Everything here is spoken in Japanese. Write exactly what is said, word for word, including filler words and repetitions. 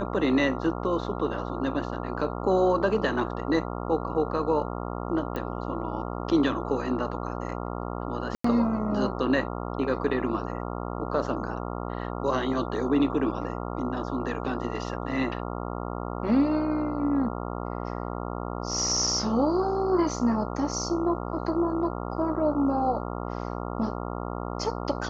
やっぱりね、ずっと外で遊んでましたね。学校だけじゃなくてね、放課放課後になっても、その近所の公園だとかで友達とずっとね、日が暮れるまで、お母さんがご飯よって呼びに来るまでみんな遊んでる感じでしたね。うーん、そうですね。私の子供の頃も、まあ、ちょっと